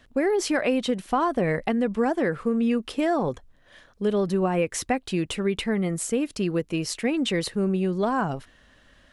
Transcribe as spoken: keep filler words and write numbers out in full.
Where is your aged father and the brother whom you killed? Little do I expect you to return in safety with these strangers whom you love."